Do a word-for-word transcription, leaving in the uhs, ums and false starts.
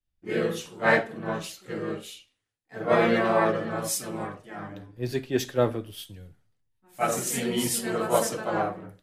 Deus, rogai por nós, pecadores, agora e na hora da nossa morte. Amém. Eis aqui a escrava do Senhor. Faça-se em mim segundo a vossa palavra.